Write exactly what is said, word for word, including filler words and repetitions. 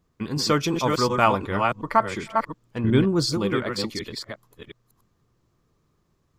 and Sergeant Avril Ballinger were captured, and Moon was later executed.